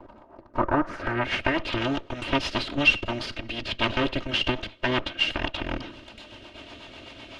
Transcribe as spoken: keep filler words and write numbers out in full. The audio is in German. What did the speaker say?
Der Ortsteil Schwartau umfasst das Ursprungsgebiet der heutigen Stadt Bad Schwartau.